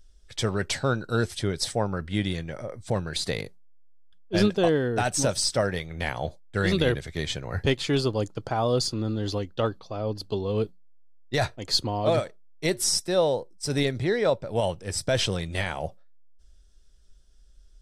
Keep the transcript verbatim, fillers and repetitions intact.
to return Earth to its former beauty and uh, former state. Isn't and, there uh, that stuff's starting now during the unification war? Pictures of like the palace, and then there's like dark clouds below it. Yeah, like smog. Oh, it's still so the Imperial. Well, especially now,